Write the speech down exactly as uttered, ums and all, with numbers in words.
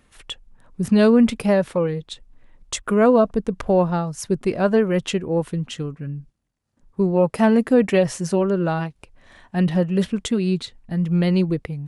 with no one to care for it, to grow up at the poorhouse with the other wretched orphan children, who wore calico dresses all alike and had little to eat and many whippings.